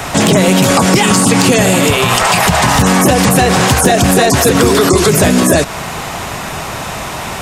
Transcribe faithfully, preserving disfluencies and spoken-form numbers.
cake, a piece of cake. Tet tet tet tet, Google Google tet tet.